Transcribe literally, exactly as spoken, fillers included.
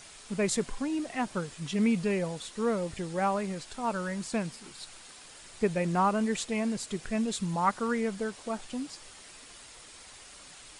With a supreme effort, Jimmie Dale strove to rally his tottering senses. Did they not understand the stupendous mockery of their questions?